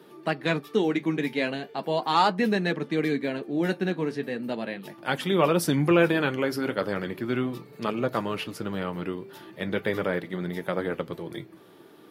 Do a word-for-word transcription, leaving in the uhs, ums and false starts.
തകർത്ത് ഓടിക്കൊണ്ടിരിക്കുകയാണ്. അപ്പോ ആദ്യം തന്നെ പൃഥ്വിയോട് ചോദിക്കുകയാണ്, ഊഴത്തിനെ കുറിച്ചിട്ട് എന്താ പറയണ്ടേ? ആക്ച്വലി വളരെ സിമ്പിൾ ആയിട്ട് ഞാൻ അനലൈസ് ചെയ്തൊരു കഥയാണ്. എനിക്കിതൊരു നല്ല കമേഴ്ഷ്യൽ സിനിമയാവും, ഒരു എന്റർടൈനർ ആയിരിക്കും എന്ന് എനിക്ക് കഥ കേട്ടപ്പോൾ തോന്നി.